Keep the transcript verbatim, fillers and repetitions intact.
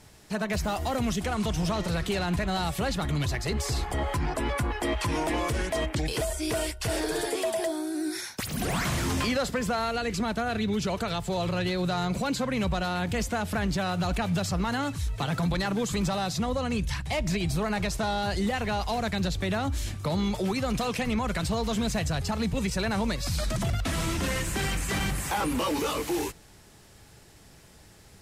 Fet aquesta hora musical amb tots vosaltres aquí a l'antena de Flashback, només èxits. I després de l'Àlex Mata arribo jo, que agafo el relleu d'en Juan Sobrino per a aquesta franja del cap de setmana per acompanyar-vos fins a les nou de la nit. Èxits durant aquesta llarga hora que ens espera, com We Don't Talk Anymore, cançó del dos mil setze, Charlie Puth i Selena Gomez. Amb Eudald Puig.